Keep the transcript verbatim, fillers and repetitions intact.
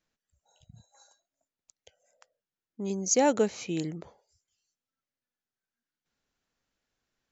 ниндзяго фильм